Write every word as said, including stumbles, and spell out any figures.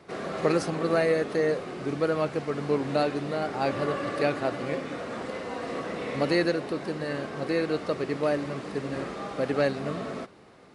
പഠന സമ്പ്രദായത്തെ ദുർബലമാക്കപ്പെടുമ്പോൾ ഉണ്ടാകുന്ന ആഘാത പ്രത്യാഘാതങ്ങൾ മതേതരത്വത്തിന് മതേതരത്വ പരിപാലനത്തിന് പരിപാലനം